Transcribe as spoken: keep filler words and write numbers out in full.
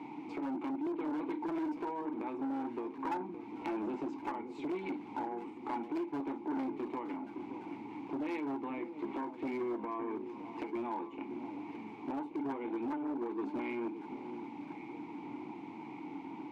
So on Complete Erotic Cooling Store, Dasmo dot com, and this is part three of Complete Water Cooling tutorial. Today I would like to talk to you about terminology. Most people already know what this means